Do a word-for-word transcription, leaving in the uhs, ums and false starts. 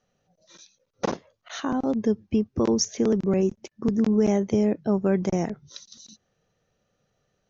How do people celebrate good weather over there?